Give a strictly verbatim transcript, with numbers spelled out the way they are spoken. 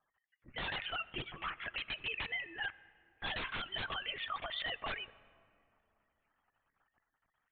যারা সব কিছু মাথা পেতে মেনে নেন না তারা আমরা অনেক সমস্যায় পড়ি।